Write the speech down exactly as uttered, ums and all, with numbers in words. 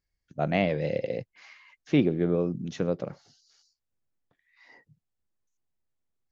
la neve, figo, eccetera.